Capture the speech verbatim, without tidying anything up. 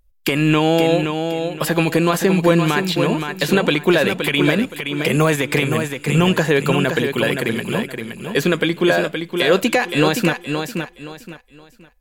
que no, que no, o sea, como que no hacen buen match, ¿no? Es una película de crimen que no es de crimen. Nunca se ve como una película de crimen, ¿no? Es una película erótica, no es una, no es una, no es una, no es una